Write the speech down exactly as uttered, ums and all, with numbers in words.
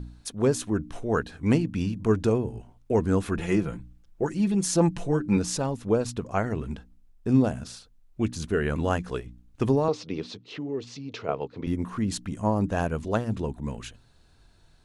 Its westward port may be Bordeaux or Milford Haven, or even some port in the southwest of Ireland, unless, which is very unlikely, the velocity of secure sea travel can be increased beyond that of land locomotion.